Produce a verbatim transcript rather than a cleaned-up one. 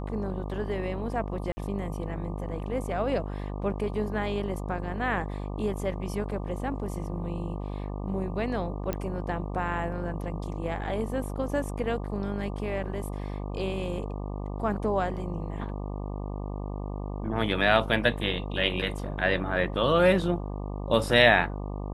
que nosotros debemos apoyar financieramente a la iglesia, obvio, porque ellos nadie les paga nada y el servicio que prestan pues es muy muy bueno, porque nos dan paz, nos dan tranquilidad. A esas cosas creo que uno no hay que verles eh, cuánto valen ni nada. No, yo me he dado cuenta que la iglesia, además de todo eso, o sea,